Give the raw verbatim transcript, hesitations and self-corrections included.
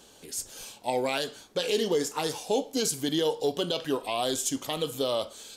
All right, but anyways, I hope this video opened up your eyes to kind of the